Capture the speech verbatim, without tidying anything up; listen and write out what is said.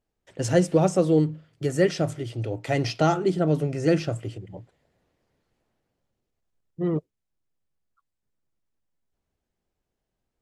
Das heißt, du hast da so einen gesellschaftlichen Druck, keinen staatlichen, aber so einen gesellschaftlichen Druck. Hm.